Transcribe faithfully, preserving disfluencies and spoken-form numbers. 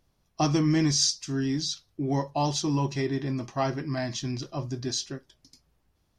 Other ministries were also located in the private mansions of the district.